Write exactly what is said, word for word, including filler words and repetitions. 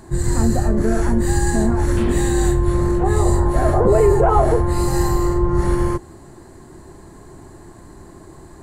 And anger and fear. Please don't!